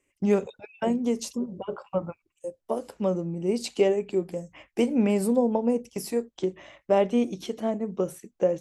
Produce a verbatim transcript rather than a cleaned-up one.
Yok, ben geçtim, bakmadım bile. Bakmadım bile, hiç gerek yok yani. Benim mezun olmama etkisi yok ki. Verdiği iki tane basit ders.